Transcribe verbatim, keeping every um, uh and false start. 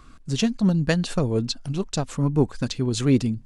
The gentleman bent forward and looked up from a book that he was reading.